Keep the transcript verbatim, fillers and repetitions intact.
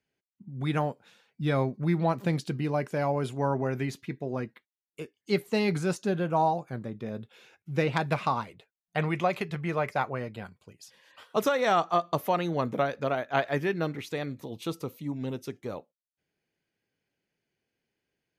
we don't, you know, we want things to be like they always were, where these people, like, if they existed at all, and they did, they had to hide. And we'd like it to be like that way again, please. I'll tell you a, a funny one that I that I, I didn't understand until just a few minutes ago.